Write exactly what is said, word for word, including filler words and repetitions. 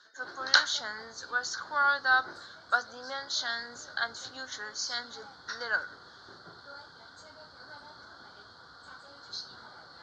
Preparations were squared up, but dimensions and future changed little.